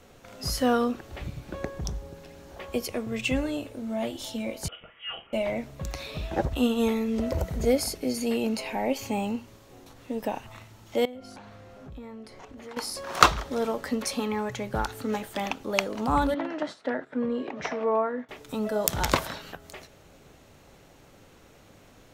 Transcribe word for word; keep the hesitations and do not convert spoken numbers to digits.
So it's originally right here, it's there, and this is the entire thing. We've got this and this little container which I got from my friend Leilani. We're gonna just start from the drawer and go up.